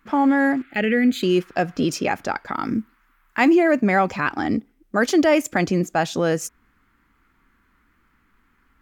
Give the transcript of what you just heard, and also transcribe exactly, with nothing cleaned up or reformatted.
Palmer, editor-in-chief of D T F dot com. I'm here with Meryl Catlin, merchandise printing specialist.